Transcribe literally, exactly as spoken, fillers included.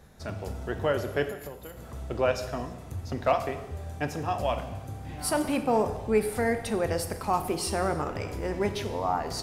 Simple. Requires a paper filter, a glass cone, some coffee, and some hot water. Some people refer to it as the coffee ceremony, ritualized.